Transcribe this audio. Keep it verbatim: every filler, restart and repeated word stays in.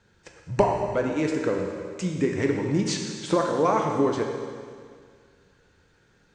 Bam, bij die eerste koning. T deed helemaal niets. Strak een lage voorzet.